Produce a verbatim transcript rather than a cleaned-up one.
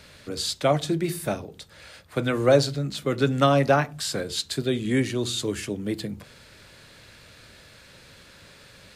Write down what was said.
has started to be felt when the residents were denied access to their usual social meeting.